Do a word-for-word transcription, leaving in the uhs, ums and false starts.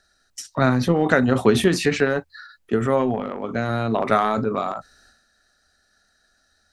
啊，就我感觉回去其实，比如说我我跟老扎对吧？